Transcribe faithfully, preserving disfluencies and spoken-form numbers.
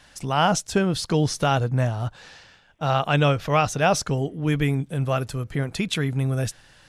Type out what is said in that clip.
Last term of school started now. Uh, I know for us at our school, we're being invited to a parent-teacher evening where they